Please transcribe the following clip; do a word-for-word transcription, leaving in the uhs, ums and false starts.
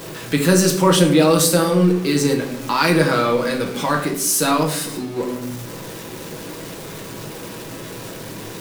Because this portion of Yellowstone is in Idaho and the park itself